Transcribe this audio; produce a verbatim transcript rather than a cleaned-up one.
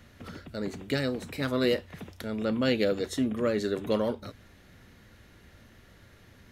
and it's Gales Cavalier and Lamego, the two greys that have gone on.